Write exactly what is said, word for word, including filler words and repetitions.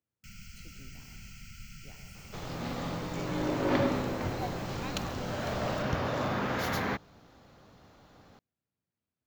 to do that. Yes.